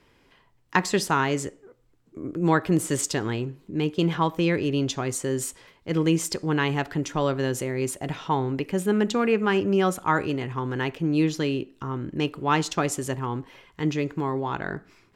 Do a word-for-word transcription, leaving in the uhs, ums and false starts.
Exercise more consistently, making healthier eating choices, at least when I have control over those areas at home, because the majority of my meals are eaten at home, and I can usually um, make wise choices at home and drink more water.